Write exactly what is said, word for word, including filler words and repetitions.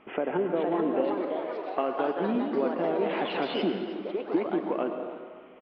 فرهنگ وان آزادی و تاریخ حشاشی یکی کو از